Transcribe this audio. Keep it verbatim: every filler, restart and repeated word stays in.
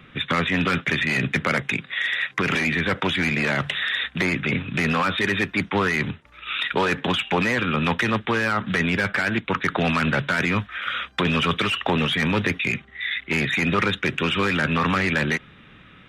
estaba haciendo al presidente para que pues revise esa posibilidad de, de, de no hacer ese tipo de, o de posponerlo, no que no pueda venir a Cali, porque como mandatario, pues nosotros conocemos de que eh, siendo respetuoso de las normas y la ley,